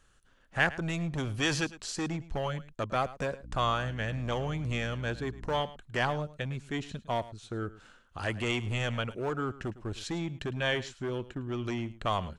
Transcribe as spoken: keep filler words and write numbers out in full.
Happening to visit City Point about that time, and knowing him as a prompt, gallant, and efficient officer, I gave him an order to proceed to Nashville to relieve Thomas.